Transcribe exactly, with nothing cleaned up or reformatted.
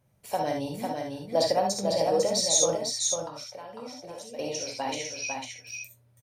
femení, femení. Les grans guanyadores són Austràlia i els Països Baixos.